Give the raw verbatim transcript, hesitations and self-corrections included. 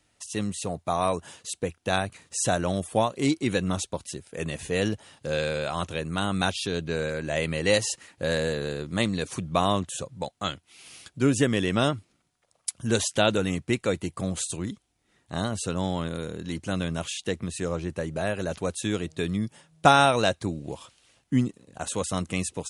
Si on parle spectacle, salon, foire et événements sportifs. N F L, euh, entraînement, match de la M L S, euh, même le football, tout ça. Bon, un. Deuxième élément, le stade olympique a été construit, hein, selon euh, les plans d'un architecte, M. Roger Taillibert, et la toiture est tenue par la tour. Une, à soixante-quinze pour